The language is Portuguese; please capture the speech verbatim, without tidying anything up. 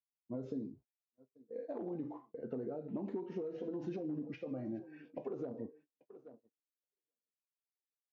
Mas assim, é único, é, tá ligado? Não que outros jogadores também não sejam únicos também, né? Mas, por exemplo, por exemplo